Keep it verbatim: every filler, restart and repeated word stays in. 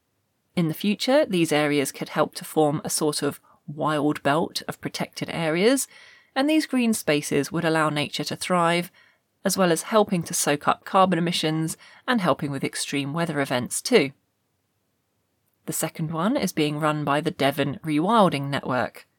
In the future, these areas could help to form a sort of wild belt of protected areas, and these green spaces would allow nature to thrive, as well as helping to soak up carbon emissions and helping with extreme weather events too. The second one is being run by the Devon Rewilding Network,